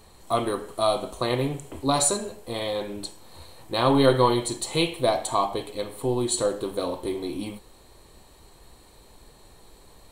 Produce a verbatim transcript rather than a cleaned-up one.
under uh, the planning lesson, and now we are going to take that topic and fully start developing the